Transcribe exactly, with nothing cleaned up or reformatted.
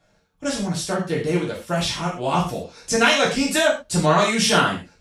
Who doesn't want to start their day with a fresh hot waffle? Tonight, La Quinta, tomorrow you shine.